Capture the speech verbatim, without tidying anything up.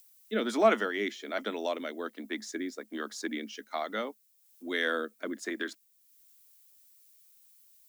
you know, there's a lot of variation. I've done a lot of my work in big cities like New York City and Chicago, where I would say there's